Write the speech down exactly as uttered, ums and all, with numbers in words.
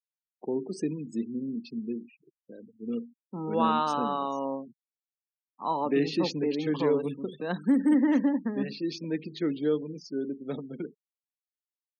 Korku senin zihninin içinde işte. Yani bunu wow. Abi beş yaşındaki çocuğa bunu beş yaşındaki çocuğa bunu söyledi, ben böyle